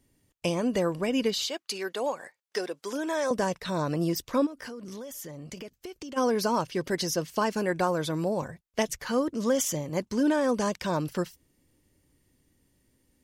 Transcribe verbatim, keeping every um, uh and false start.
And they're ready to ship to your door. Go to Blue Nile dot com and use promo code LISTEN to get fifty dollars off your purchase of five hundred dollars or more. That's code LISTEN at Blue Nile dot com for